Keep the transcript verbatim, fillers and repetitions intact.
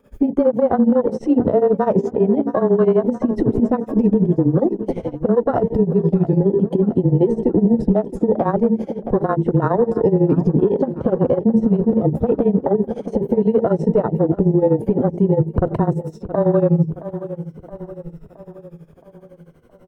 Vi er ved at nå sin øh, vejs ende, og øh, jeg vil sige tusind tak, fordi du lyttede med. Jeg håber, at du vil lytte med igen i næste uge, som altid er det på Radio Loud øh, i din æter klokken atten til nitten om fredagen, og selvfølgelig også der, hvor du øh, finder dine podcasts. Og, øh,